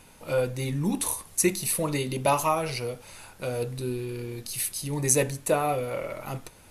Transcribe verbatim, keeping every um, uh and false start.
euh, des loutres, tu sais, qui font les, les barrages, euh, de, qui, qui ont des habitats euh, un peu